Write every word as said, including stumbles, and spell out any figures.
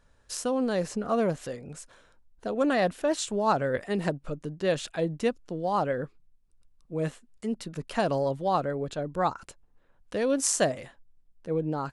so nice and other things, that when I had fetched water and had put the dish, I dipped the water with into the kettle of water which I brought. They would say, they would knock